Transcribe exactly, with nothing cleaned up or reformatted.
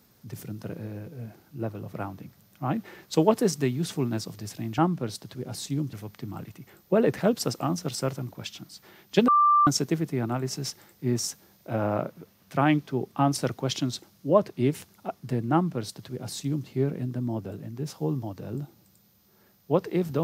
different uh, uh, level of rounding, right? So what is the usefulness of this range numbers that we assume of optimality? Well, it helps us answer certain questions. Gender sensitivity analysis is uh, trying to answer questions, what if uh, the numbers that we assumed here in the model, in this whole model, what if those